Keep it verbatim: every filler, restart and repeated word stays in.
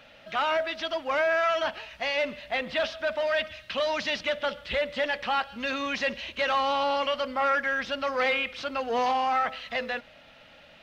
Garbage of the world, and and just before it closes, get the ten, ten o'clock news and get all of the murders and the rapes and the war, and then